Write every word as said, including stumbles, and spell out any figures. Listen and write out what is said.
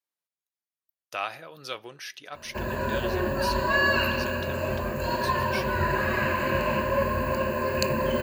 Daher unser Wunsch, die Abstimmung der Resolution auf die Septembertagung zu verschieben.